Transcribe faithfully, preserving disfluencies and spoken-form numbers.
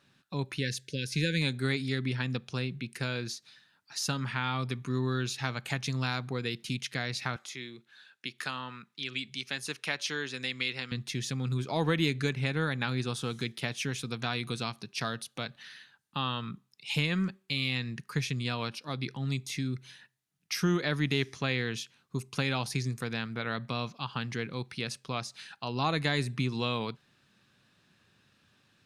O P S plus. He's having a great year behind the plate because somehow the Brewers have a catching lab where they teach guys how to become elite defensive catchers, and they made him into someone who's already a good hitter, and now he's also a good catcher, so the value goes off the charts. But um, him and Christian Yelich are the only two true everyday players who've played all season for them that are above one hundred O P S plus. A lot of guys below.